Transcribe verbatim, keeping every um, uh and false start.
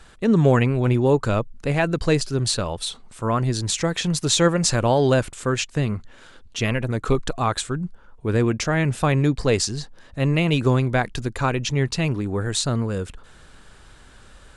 In the morning, when he woke up, they had the place to themselves, for on his instructions the servants had all left first thing, Janet and the cook to Oxford, where they would try and find new places, and Nanny going back to the cottage near Tangley where her son lived.